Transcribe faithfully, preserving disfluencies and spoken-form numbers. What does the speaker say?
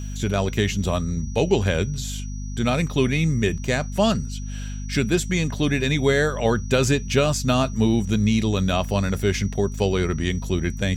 Asset allocations on Bogleheads do not include any mid-cap funds. Should this be included anywhere, or does it just not move the needle enough on an efficient portfolio to be included? Thank you.